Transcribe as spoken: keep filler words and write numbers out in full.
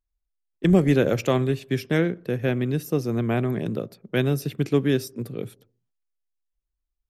Immer wieder erstaunlich, wie schnell der Herr Minister seine Meinung ändert, wenn er sich mit Lobbyisten trifft.